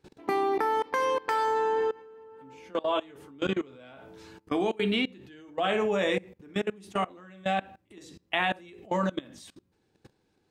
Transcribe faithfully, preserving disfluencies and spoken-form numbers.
I'm sure a lot of you are familiar with that. But what we need to do right away, the minute we start learning that, is add the ornaments.